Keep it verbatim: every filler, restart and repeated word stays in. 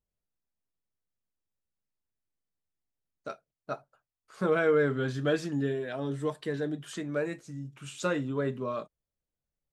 Ah, ah. Ouais, ouais, bah, j'imagine, les- un joueur qui a jamais touché une manette, il touche ça, il, ouais, il doit.